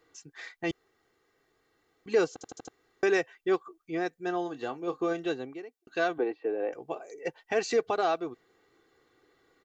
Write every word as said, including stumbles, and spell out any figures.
Yani biliyorsun böyle yok yönetmen olmayacağım, yok oyuncu olacağım. Gerek yok abi böyle şeylere. Her şey para abi.